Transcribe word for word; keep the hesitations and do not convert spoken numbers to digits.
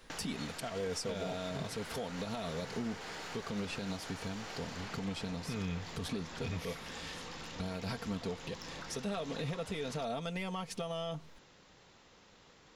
till. Ja, det är så bra. Eh, alltså från det här att oh, då kommer det kännas vid femton, då kommer det kännas mm. på slutet. Mm. Och, eh, det här kommer jag inte orka. Så det här hela tiden så här, ja, men ner med axlarna,